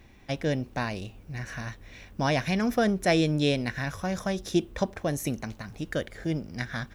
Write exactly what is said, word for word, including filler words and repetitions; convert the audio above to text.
เกินไปนะคะหมออยากให้น้องเฟิร์นใจเย็นๆนะคะค่อยๆ ค, คิดทบทวนสิ่งต่างๆที่เกิดขึ้นนะคะ